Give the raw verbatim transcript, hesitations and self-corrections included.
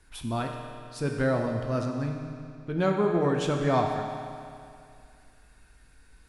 "Smite," said Beryl unpleasantly, "but no reward shall be offered."